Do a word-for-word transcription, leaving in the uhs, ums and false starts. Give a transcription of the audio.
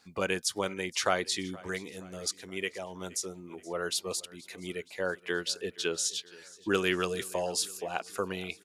but it's when they try to bring in those comedic elements and what are supposed to be comedic characters, it just really, really falls flat for me.